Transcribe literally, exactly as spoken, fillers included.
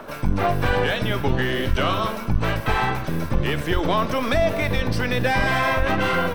then you boogie down. If you want to make it in Trinidad,